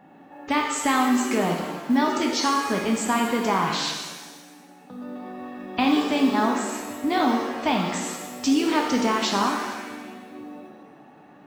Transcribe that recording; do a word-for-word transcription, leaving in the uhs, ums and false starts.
That sounds good. Melted chocolate inside the dash. Anything else? No, thanks. Do you have to dash off?